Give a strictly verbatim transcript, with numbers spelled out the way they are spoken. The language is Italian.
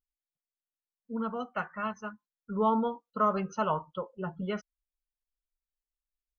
Una volta a casa, l'uomo trova in salotto la figlia